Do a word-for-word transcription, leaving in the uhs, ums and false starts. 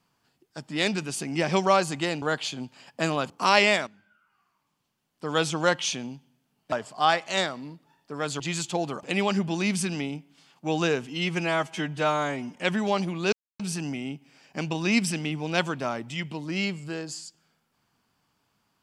At the end of this thing, yeah, he'll rise again, resurrection and life. I am the resurrection and life. I am the resurrection. Jesus told her, anyone who believes in me will live even after dying. Everyone who lives in me and believes in me will never die. Do you believe this?